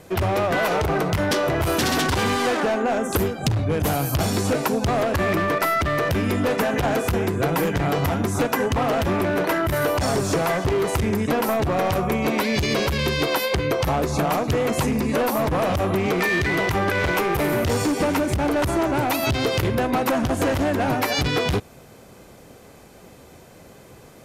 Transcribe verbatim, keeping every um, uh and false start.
जला से रंगना हंस कुमारी, नील जला से रंगना हंस कुमारी, आशा में सीरमवावी, आशा में सीरमवावी, मुझुबन सला सला इन मदह से हला।